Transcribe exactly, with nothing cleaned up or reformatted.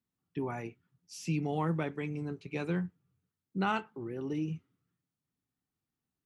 Do I see more by bringing them together? Not really.